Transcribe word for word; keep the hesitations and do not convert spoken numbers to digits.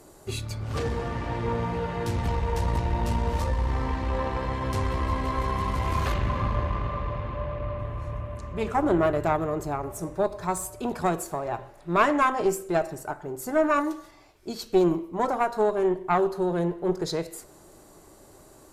nicht. Willkommen, meine Damen und Herren, zum Podcast Im Kreuzfeuer. Mein Name ist Beatrice Acklin-Zimmermann. Ich bin Moderatorin, Autorin und Geschäftsführerin